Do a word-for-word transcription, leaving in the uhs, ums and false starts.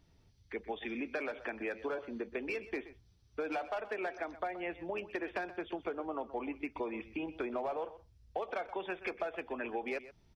que posibilita las candidaturas independientes. Entonces, la parte de la campaña es muy interesante, es un fenómeno político distinto, innovador. Otra cosa es que pase con el gobierno.